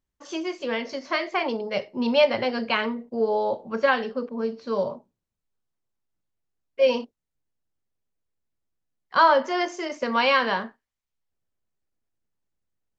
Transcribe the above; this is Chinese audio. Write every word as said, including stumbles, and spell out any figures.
其实喜欢吃川菜里面的里面的那个干锅，我不知道你会不会做。对，哦，这个是什么样的？